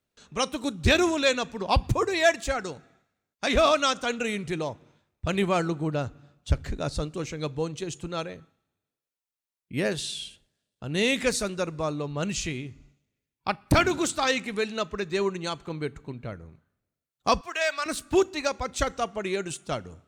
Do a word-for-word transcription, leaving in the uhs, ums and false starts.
బ్రతుకు తెరువు లేనప్పుడు అప్పుడు ఏడ్చాడు. అయ్యో నా తండ్రి ఇంటిలో పనివాళ్ళు కూడా చక్కగా సంతోషంగా భోంచేస్తున్నారే. ఎస్, అనేక సందర్భాల్లో మనిషి అట్టడుగు స్థాయికి వెళ్ళినప్పుడే దేవుడిని జ్ఞాపకం పెట్టుకుంటాడు. అప్పుడే మనస్ఫూర్తిగా పశ్చాత్తాపడి ఏడుస్తాడు.